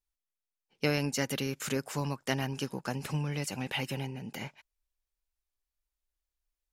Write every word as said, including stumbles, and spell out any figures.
여행자들이 불에 구워 먹다 남기고 간 동물 내장을 발견했는데